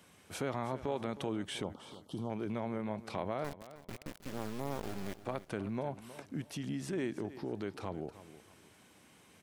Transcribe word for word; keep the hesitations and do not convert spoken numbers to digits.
faire un rapport d'introduction qui demande énormément de travail, finalement, on n'est pas tellement utilisé au cours des travaux.